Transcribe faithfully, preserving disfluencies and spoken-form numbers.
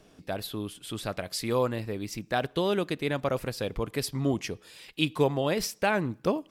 visitar sus, sus atracciones, de visitar todo lo que tienen para ofrecer, porque es mucho. Y como es tanto,